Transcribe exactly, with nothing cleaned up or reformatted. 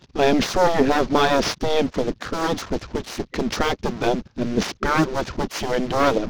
I am sure you have my esteem for the courage with which you contracted them and the spirit with which you endure them.